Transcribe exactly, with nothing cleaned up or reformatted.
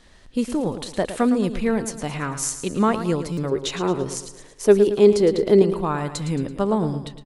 He thought that from the appearance of the house it might yield him a rich harvest, so he entered and inquired to whom it belonged.